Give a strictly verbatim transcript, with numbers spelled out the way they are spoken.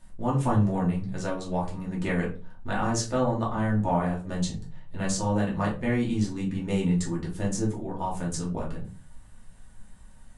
One fine morning, as I was walking in the garret, my eyes fell on the iron bar I have mentioned, and I saw that it might very easily be made into a defensive or offensive weapon.